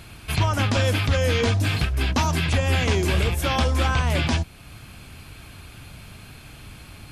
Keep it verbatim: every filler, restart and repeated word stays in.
Wanna be free? Okay, well it's alright.